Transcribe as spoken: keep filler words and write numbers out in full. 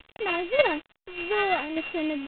mal hier. So eine schöne